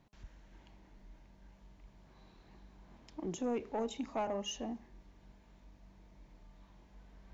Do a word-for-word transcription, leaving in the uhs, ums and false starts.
джой очень хорошее